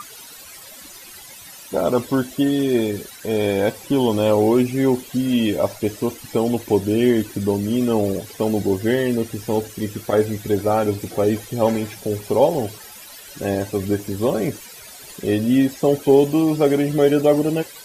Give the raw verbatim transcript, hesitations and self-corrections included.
Cara, porque é aquilo, né? Hoje o que as pessoas que estão no poder, que dominam, que estão no governo, que são os principais empresários do país que realmente controlam, né, essas decisões, eles são todos, a grande maioria do agronegócio.